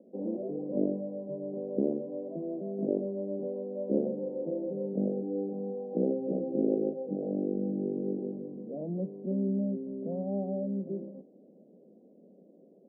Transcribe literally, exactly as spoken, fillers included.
The machine climbs